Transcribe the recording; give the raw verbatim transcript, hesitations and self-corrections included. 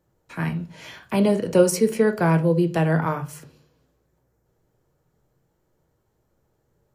time. I know that those who fear God will be better off.